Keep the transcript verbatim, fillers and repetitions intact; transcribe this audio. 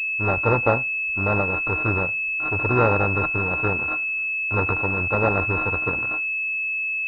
La tropa, mal abastecida, sufría grandes privaciones, lo que fomentaba las deserciones.